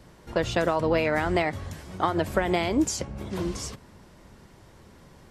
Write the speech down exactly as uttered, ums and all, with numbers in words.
Showed all the way around there on the front end, and